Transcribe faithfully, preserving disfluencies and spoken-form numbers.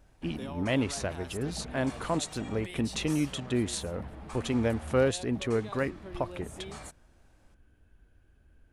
eaten many savages and constantly continued to do so, putting them first into a great pocket